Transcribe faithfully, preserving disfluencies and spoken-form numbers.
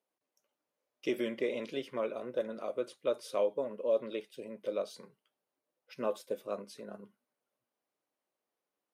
Gewöhn dir endlich mal an, deinen Arbeitsplatz sauber und ordentlich zu hinterlassen, schnauzte Franz ihn an.